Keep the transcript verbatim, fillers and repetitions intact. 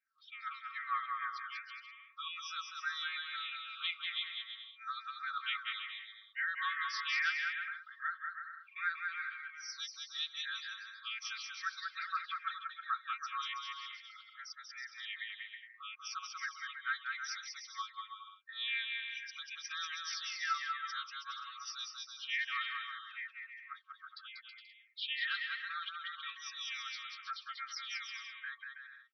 She is the first female C E O to express herself.